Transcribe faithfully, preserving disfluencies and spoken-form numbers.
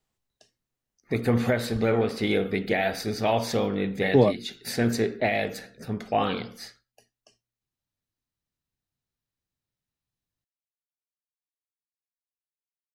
The compressibility of the gas is also an advantage what? since it adds compliance.